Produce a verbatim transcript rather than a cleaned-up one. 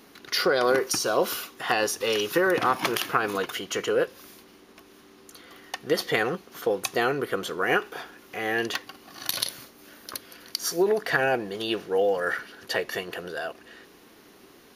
The trailer itself has a very Optimus Prime-like feature to it. This panel folds down and becomes a ramp, and this little kind of mini roller type thing comes out.